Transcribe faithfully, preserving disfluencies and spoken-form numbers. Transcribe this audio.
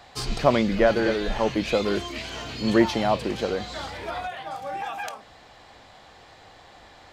coming together to help each other and reaching out to each other.